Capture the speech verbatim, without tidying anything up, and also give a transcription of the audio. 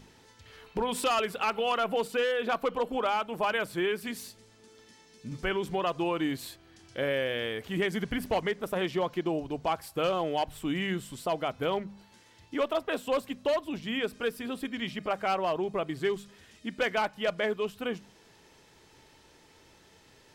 Bruno Salles, agora você já foi procurado várias vezes pelos moradores é, que residem principalmente nessa região aqui do, do Paquistão, Alto Suíço, Salgadão, e outras pessoas que todos os dias precisam se dirigir para Caruaru, para Abizeus e pegar aqui a B R duzentos e trinta e dois.